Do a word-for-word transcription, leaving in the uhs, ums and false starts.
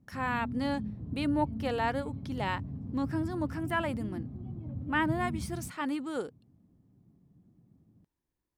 हरखाबनो बे मक्केल आरो उकिलआ मोखांजों मोखां जालायदोंमोन, मानोना बिसोर सानैबो